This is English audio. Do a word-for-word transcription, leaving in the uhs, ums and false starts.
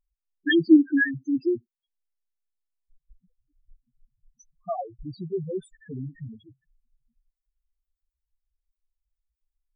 Thank you, Thank you. Hi, this is your host, Kareem Kennedy.